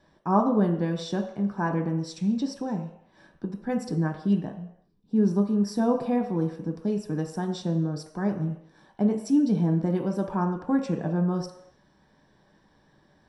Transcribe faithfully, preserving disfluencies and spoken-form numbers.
All the windows shook and clattered in the strangest way, but the prince did not heed them. He was looking so carefully for the place where the sun shone most brightly, and it seemed to him that it was upon the portrait of a most